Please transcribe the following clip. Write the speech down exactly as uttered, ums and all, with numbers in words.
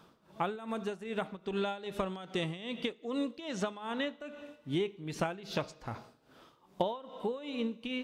अल्लामा जज़री रहमतुल्लाह अलैह फरमाते हैं कि उनके ज़माने तक ये एक मिसाली शख्स था और कोई इनकी